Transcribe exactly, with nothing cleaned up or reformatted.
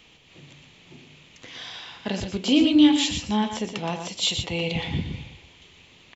разбуди меня в шестнадцать двадцать четыре